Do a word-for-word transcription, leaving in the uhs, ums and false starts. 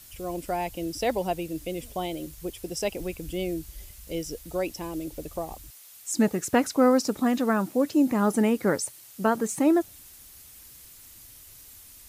We're on track, and several have even finished planting, which for the second week of June is great timing for the crop. Smith expects growers to plant around fourteen thousand acres, about the same as